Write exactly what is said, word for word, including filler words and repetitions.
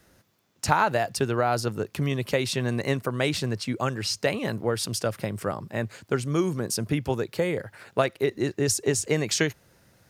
tie that to the rise of the communication and the information that you understand where some stuff came from. And there's movements and people that care. Like it, it, it's, it's inextricable.